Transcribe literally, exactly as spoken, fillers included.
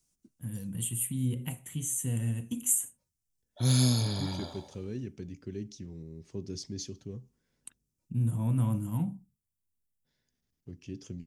Euh, bah, je suis actrice euh, X. Du coup, tu n'as pas de Ah, travail, il n'y a pas des collègues qui vont fantasmer sur toi. Non, non, non. Ok, très bien.